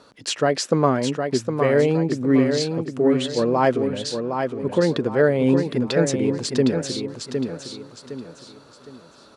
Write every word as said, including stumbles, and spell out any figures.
It strikes the mind strikes with the varying degrees of force or liveliness, according to the varying intensity of the stimulus.